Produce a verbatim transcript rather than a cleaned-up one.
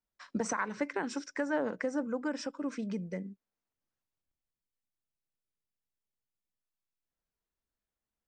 بس على فكرة انا شفت كذا كذا بلوجر شكروا فيه جدا.